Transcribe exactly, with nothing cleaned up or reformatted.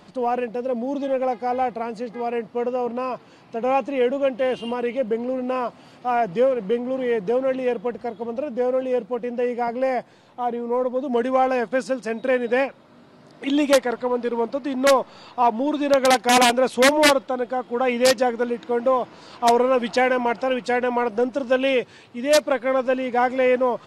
Warrant ಅಂದರೆ ಮೂರು ದಿನಗಳ ಕಾಲ ಟ್ರಾನ್ಸಿಟ್ ವಾರೆಂಟ್ ಪಡೆದು ಅವ್ರನ್ನ ತಡರಾತ್ರಿ ಎರಡು ಗಂಟೆ ಸುಮಾರಿಗೆ ಬೆಂಗಳೂರಿನ ದೇವ್ ಬೆಂಗಳೂರು ದೇವನಹಳ್ಳಿ ಏರ್ಪೋರ್ಟ್ ಕರ್ಕೊಂಡ್ಬಂದ್ರೆ ದೇವನಹಳ್ಳಿ ಏರ್ಪೋರ್ಟಿಂದ ಈಗಾಗಲೇ ನೀವು ನೋಡ್ಬೋದು ಮಡಿವಾಳ ಎಫ್ ಎಸ್ ಎಲ್ ಸೆಂಟರ್ ಏನಿದೆ ಇಲ್ಲಿಗೆ ಕರ್ಕೊಂಬಂದಿರುವಂಥದ್ದು. ಇನ್ನು ಆ ಮೂರು ದಿನಗಳ ಕಾಲ ಅಂದರೆ ಸೋಮವಾರದ ತನಕ ಕೂಡ ಇದೇ ಜಾಗದಲ್ಲಿ ಇಟ್ಕೊಂಡು ಅವರನ್ನು ವಿಚಾರಣೆ ಮಾಡ್ತಾರೆ. ವಿಚಾರಣೆ ಮಾಡಿದ ನಂತರದಲ್ಲಿ ಇದೇ ಪ್ರಕರಣದಲ್ಲಿ ಈಗಾಗಲೇ ಏನು